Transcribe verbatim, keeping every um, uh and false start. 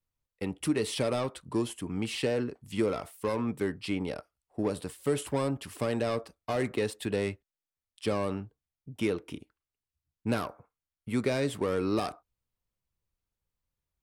And today's shout out goes to Michelle Viola from Virginia, who was the first one to find out our guest today, John Gilkey. Now, you guys were a lot